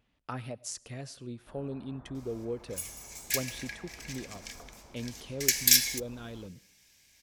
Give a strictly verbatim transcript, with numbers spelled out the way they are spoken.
I had scarcely fallen into the water when she took me up and carried me to an island.